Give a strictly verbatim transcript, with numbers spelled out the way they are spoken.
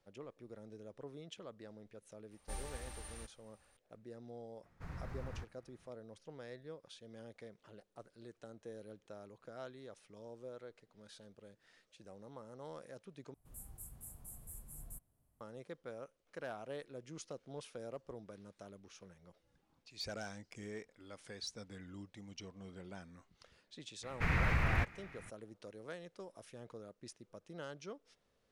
La più grande della provincia, l'abbiamo in piazzale Vittorio Veneto, quindi insomma abbiamo, abbiamo cercato di fare il nostro meglio assieme anche alle, alle tante realtà locali, a Flover che come sempre ci dà una mano e a tutti i comuni per creare la giusta atmosfera per un bel Natale a Bussolengo. Ci sarà anche la festa dell'ultimo giorno dell'anno? Sì, ci sarà una parte in piazzale Vittorio Veneto a fianco della pista di pattinaggio